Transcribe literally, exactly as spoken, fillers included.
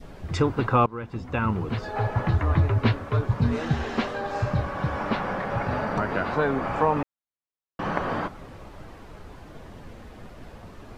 Tilt the carburetors downwards. Okay. So from